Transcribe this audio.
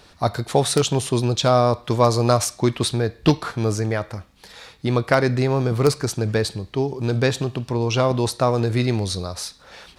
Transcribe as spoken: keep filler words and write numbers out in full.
А какво всъщност означава това за нас, които сме тук на земята? И макар и да имаме връзка с небесното, небесното продължава да остава невидимо за нас.